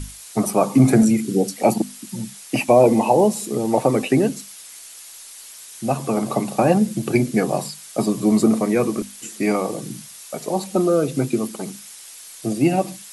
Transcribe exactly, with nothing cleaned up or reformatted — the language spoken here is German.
Und zwar intensiv gewürzt. Also ich war im Haus, äh, auf einmal klingelt, Nachbarin kommt rein und bringt mir was. Also so im Sinne von, ja, du bist hier als Ausländer, ich möchte dir was bringen. Und sie hat